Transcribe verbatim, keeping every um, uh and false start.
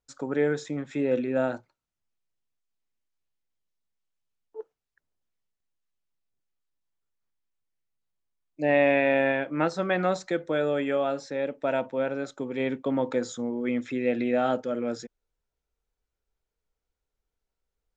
descubrir su infidelidad. Eh, más o menos, ¿qué puedo yo hacer para poder descubrir como que su infidelidad o algo así?